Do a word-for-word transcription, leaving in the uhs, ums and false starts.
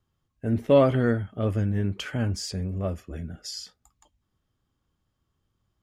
and thought her of an entrancing loveliness.